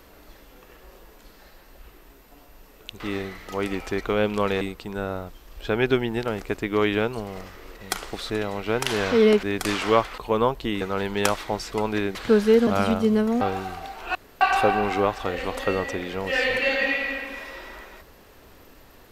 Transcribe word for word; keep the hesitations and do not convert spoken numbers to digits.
Et, bon, il était quand même dans les... qui n'a jamais dominé dans les catégories jeunes. On, on trouve ça en jeune, mais euh, des, des joueurs chronants qui, dans les meilleurs français, souvent des... explosés dans voilà. dix-huit dix-neuf ans. Ouais, très bons joueurs, très, joueurs très intelligents aussi.